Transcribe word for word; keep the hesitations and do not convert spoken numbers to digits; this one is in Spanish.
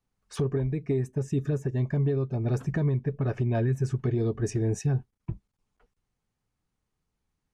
Sorprende que estas cifras hayan cambiado tan drásticamente para finales de su periodo presidencial.